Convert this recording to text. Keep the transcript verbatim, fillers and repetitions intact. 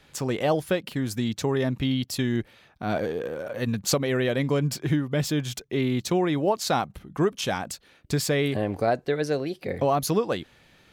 Tilly Elphick, who's the Tory M P to uh, in some area in England, who messaged a Tory WhatsApp group chat to say... I'm glad there was a leaker. Oh, absolutely.